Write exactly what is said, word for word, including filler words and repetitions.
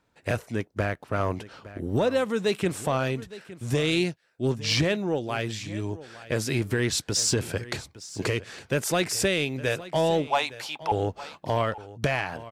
ethnic background, whatever they can find, they will generalize you as a very specific. Okay, that's like saying that all white people are bad.